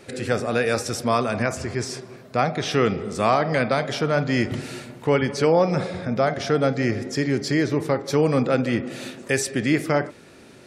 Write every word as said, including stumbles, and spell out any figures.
möchte ich als allererstes Mal ein herzliches Dankeschön sagen. Ein Dankeschön an die Koalition, ein Dankeschön an die C D U C S U-Fraktion und an die S P D-Fraktion.